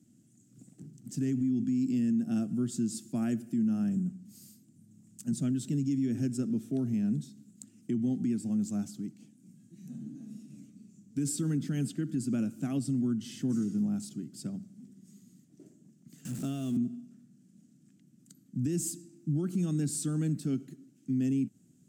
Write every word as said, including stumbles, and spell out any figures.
Today we will be in uh, verses five through nine. And so I'm just going to give you a heads up beforehand. It won't be as long as last week. This sermon transcript is about a thousand words shorter than last week. So um, this working on this sermon took many